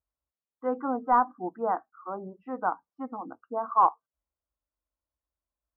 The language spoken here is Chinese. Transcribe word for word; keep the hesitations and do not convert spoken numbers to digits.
对更加普遍和一致的系统的偏好。